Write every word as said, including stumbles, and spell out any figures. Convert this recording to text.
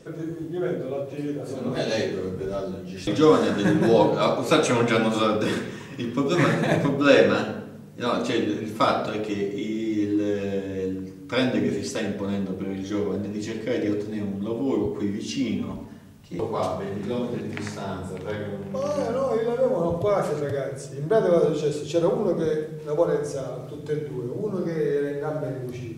Diventa l'attività. Secondo me lei dovrebbe darlo in gestione. I giovani del luogo, facciamo già nosotros. Il problema, il problema no, cioè il fatto è che il, il trend che si sta imponendo per il giovane è di cercare di ottenere un lavoro qui vicino, che qua a venti chilometri di distanza. Ma eh, no, io l'avevano quasi ragazzi. In pratica cosa è successo? C'era uno che lavora in sala, tutte e due, uno che era in camera di cucina.